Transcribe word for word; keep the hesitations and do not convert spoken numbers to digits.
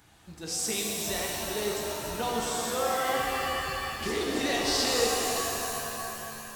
The same exact place, no sir. Give me that shit.